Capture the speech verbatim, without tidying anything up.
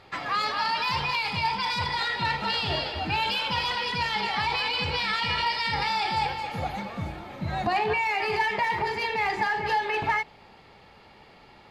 पहले